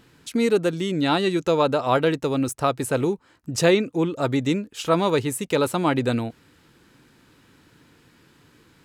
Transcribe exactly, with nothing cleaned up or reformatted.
ಕಾಶ್ಮೀರದಲ್ಲಿ ನ್ಯಾಯಯುತವಾದ ಆಡಳಿತವನ್ನು ಸ್ಥಾಪಿಸಲು ಝೈನ್ ಉಲ್ ಅಬಿದಿನ್ ಶ್ರಮವಹಿಸಿ ಕೆಲಸ ಮಾಡಿದನು.